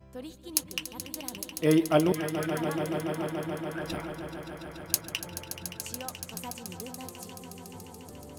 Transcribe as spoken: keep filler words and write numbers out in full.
鶏ひき肉 にひゃくグラム、えい、あの、塩小さじにぶんのいち、